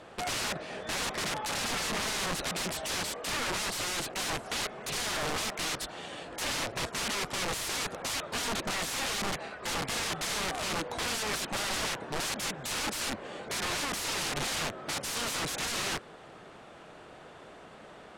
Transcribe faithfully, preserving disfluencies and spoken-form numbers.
against just two losses in the fourteen records. The final from the South Auckland Museum and Gallagher from Queens quarterback Roger Johnson and Riverside here at Cecil Stadium.